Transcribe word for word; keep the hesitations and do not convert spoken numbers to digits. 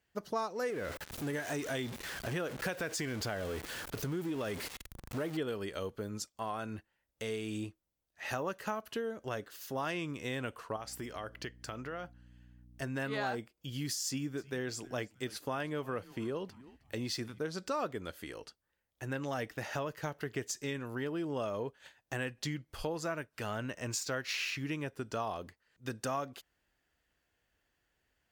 the plot later. Like I, I, I feel like cut that scene entirely. But the movie like regularly opens on a helicopter like flying in across the Arctic tundra, and then yeah. like you see that there's like it's flying over a field, and you see that there's a dog in the field, and then like the helicopter gets in really low, and a dude pulls out a gun and starts shooting at the dog. The dog